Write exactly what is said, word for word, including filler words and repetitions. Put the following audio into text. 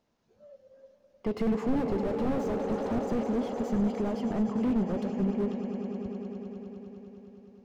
Der Telefonoperator sagt uns tatsächlich, dass er mich gleich an einen Kollegen weitervermittelt.